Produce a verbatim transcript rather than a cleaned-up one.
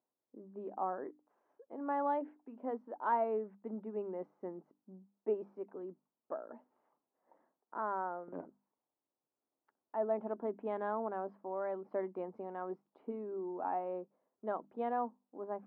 the arts in my life because I've been doing this since basically birth. Um, yeah. I learned how to play piano when I was four. I started dancing when I was two. I, no, piano, was I